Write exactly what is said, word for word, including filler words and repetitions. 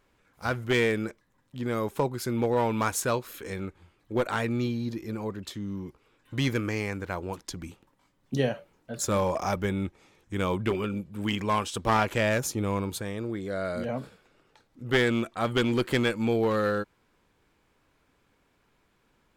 I've been, you know, focusing more on myself and what I need in order to be the man that I want to be. Yeah. That's so cool. I've been, you know, doing, we launched a podcast, you know what I'm saying? We, uh, yeah. been, I've been looking at more